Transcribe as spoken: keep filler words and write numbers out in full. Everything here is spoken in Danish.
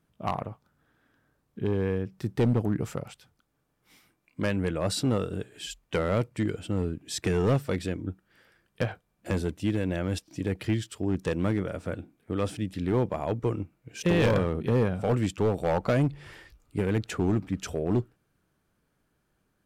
arter. Øh, det er dem, der ryger først. Men vel også sådan noget større dyr, sådan noget skader for eksempel. Ja. Altså de der nærmest, de der kritisk truede i Danmark i hvert fald. Det er vel også fordi, de lever på havbunden. Store, ja, ja, ja. Forholdsvis store rokker, ikke? De kan vel ikke tåle at blive trålet.